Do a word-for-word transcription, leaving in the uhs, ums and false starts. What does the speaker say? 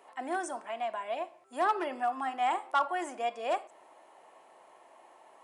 အမျိုးစုံဖိုင်းနိုင်ပါတယ်။ရောင်းမရီမုံမိုင်းနဲ့ပောက်ကွဲစီတဲ့တဲ့